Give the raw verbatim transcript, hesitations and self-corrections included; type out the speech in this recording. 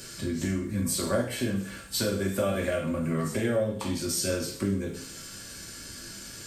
to do insurrection. So they thought they had him under a barrel. Jesus says, bring the